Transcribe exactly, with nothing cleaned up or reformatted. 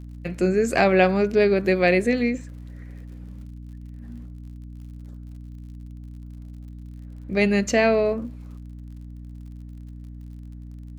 Entonces hablamos luego, ¿te parece, Luis? Bueno, chao.